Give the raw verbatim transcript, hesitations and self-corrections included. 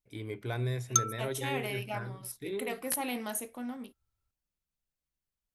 Y mi plan es en enero Está ya ir chévere, viajando. digamos. Sí, Creo que salen más económicos.